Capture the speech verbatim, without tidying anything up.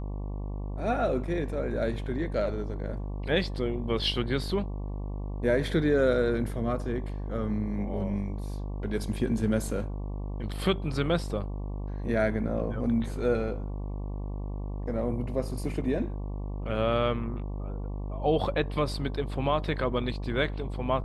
Ah, okay, toll. Ja, ich studiere gerade sogar. Echt? Und was studierst du? Ja, ich studiere Informatik ähm, Oh, und bin jetzt im vierten Semester. im vierten Semester. Ja, genau. Ja, Und okay. äh, genau. Und du, was willst du studieren? Ähm, auch etwas mit Informatik, aber nicht direkt Informatik.